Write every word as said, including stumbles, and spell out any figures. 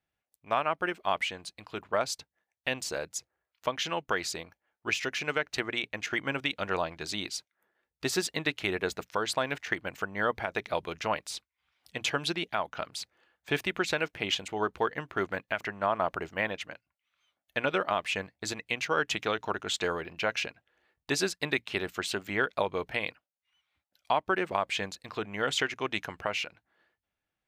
Non-operative options include rest, N SAIDs, functional bracing, restriction of activity, and treatment of the underlying disease. This is indicated as the first line of treatment for neuropathic elbow joints. In terms of the outcomes, fifty percent of patients will report improvement after non-operative management. Another option is an intra-articular corticosteroid injection. This is indicated for severe elbow pain. Operative options include neurosurgical decompression.